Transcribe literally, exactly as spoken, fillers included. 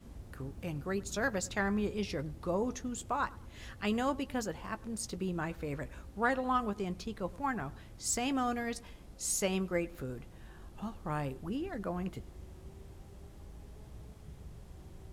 and great service, Terramita is your go-to spot. I know because it happens to be my favorite, right along with Antico Forno. Same owners, same great food. All right, we are going to